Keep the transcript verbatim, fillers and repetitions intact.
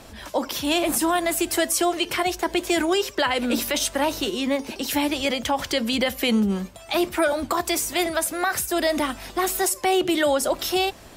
Okay, in so einer Situation, wie kann ich da bitte ruhig bleiben? Ich verspreche Ihnen, ich werde Ihre Tochter wiederfinden. April, um Gottes Willen, was machst du denn da? Lass das Baby los, okay?